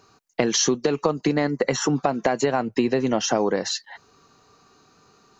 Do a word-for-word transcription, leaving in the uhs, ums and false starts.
El sud del continent és un pantà gegantí de dinosaures.